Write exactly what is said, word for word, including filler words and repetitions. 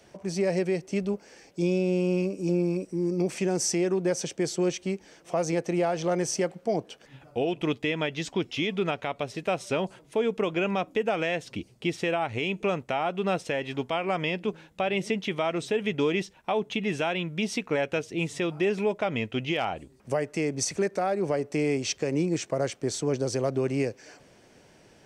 E é revertido em, em, no financeiro dessas pessoas que fazem a triagem lá nesse ecoponto. Outro tema discutido na capacitação foi o programa Pedalesc, que será reimplantado na sede do Parlamento para incentivar os servidores a utilizarem bicicletas em seu deslocamento diário. Vai ter bicicletário, vai ter escaninhos para as pessoas da zeladoria